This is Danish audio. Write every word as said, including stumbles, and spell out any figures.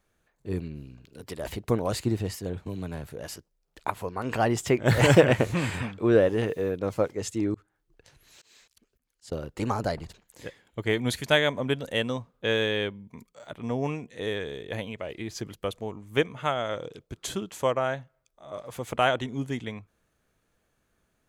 Øhm, og det der er fedt på en Roskilde Festival, hvor man er, altså, har fået mange gratis ting ud af det, øh, når folk er stive. Så det er meget dejligt. Ja. Okay, nu skal vi snakke om, om lidt noget andet. Øh, er der nogen, øh, jeg har egentlig bare et simpelt spørgsmål. Hvem har betydet for dig, for, for dig og din udvikling